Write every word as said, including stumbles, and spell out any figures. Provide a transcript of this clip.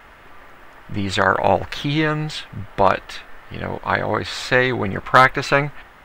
These are all key-ins, but you know, I always say when you're practicing,